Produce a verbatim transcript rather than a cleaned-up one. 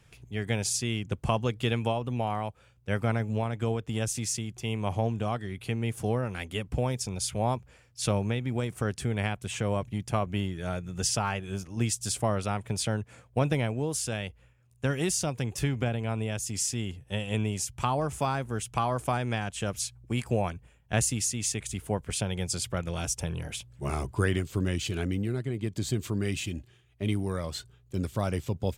You're going to see the public get involved tomorrow. They're going to want to go with the S E C team, a home dog. Are you kidding me, Florida? And I get points in the Swamp. So maybe wait for a two and a half to show up. Utah be uh, the side, at least as far as I'm concerned. One thing I will say, there is something to betting on the S E C in these Power Five versus Power Five matchups. Week one, S E C sixty-four percent against the spread the last ten years. Wow, great information. I mean, you're not going to get this information anywhere else than the Friday Football